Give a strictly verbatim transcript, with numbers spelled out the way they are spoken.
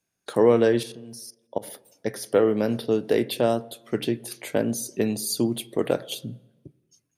Correlations of experimental data to predict trends in suit production.